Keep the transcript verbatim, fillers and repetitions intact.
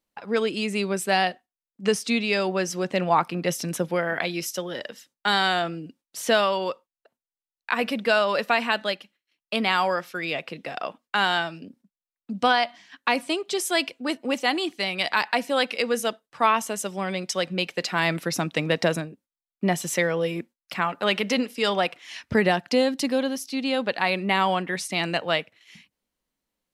really easy was that the studio was within walking distance of where I used to live. Um, so I could go if I had like an hour free, I could go. Um, but I think just like with, with anything, I, I feel like it was a process of learning to like make the time for something that doesn't necessarily count. Like it didn't feel like productive to go to the studio, but I now understand that like